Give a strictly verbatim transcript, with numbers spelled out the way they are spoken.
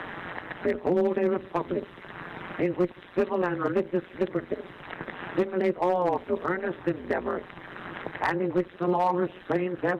Behold a republic in which civil and religious liberties stimulate all to earnest endeavor, and in which the law restrains every